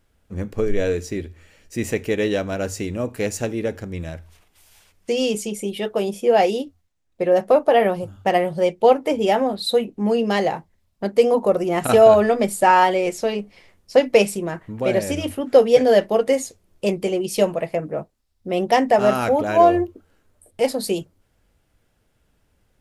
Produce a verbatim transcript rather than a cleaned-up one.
me podría decir, si se quiere llamar así, ¿no? Que es salir a caminar. Sí, sí, sí, yo coincido ahí, pero después para los, para los deportes, digamos, soy muy mala. No tengo coordinación, no me sale, soy, soy pésima, pero sí Bueno, disfruto viendo pe- deportes en televisión, por ejemplo. Me encanta ver ah, claro. fútbol, eso sí.